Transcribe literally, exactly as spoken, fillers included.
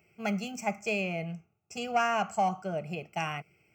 มันยิ่งชัดเจนที่ว่าพอเกิดเหตุการณ์